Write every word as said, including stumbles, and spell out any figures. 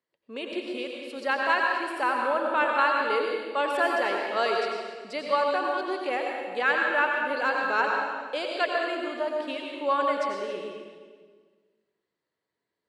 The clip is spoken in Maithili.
मिठखीर सुजाताक खिस्सा मोन पाड़बाक लेल परसल जाइत अछि जे गौतम बुद्धकेँ ज्ञान प्राप्त भेलाक बाद एक कटोरी दूधक खीर खुऔने छलीह।